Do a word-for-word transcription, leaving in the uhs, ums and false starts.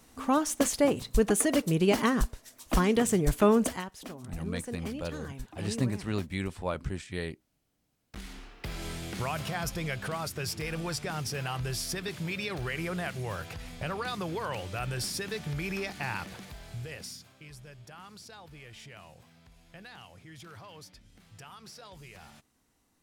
Cross the state with the Civic Media app. Find us in your phone's app store. You'll make things anytime, better. I just anywhere. think it's really beautiful. I appreciate. Broadcasting across the state of Wisconsin on the Civic Media Radio Network and around the world on the Civic Media app. This is the Dom Salvia Show. And now, here's your host, Dom Salvia.